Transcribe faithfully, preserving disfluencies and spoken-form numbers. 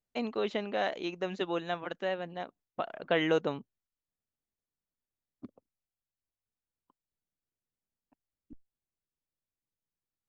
इन question का एकदम से बोलना पड़ता है, वरना प- कर लो तुम।